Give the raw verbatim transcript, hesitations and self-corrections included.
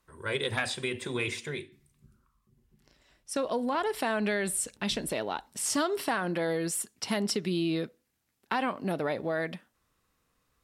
right? It has to be a two-way street. So a lot of founders, I shouldn't say a lot, some founders tend to be, I don't know the right word.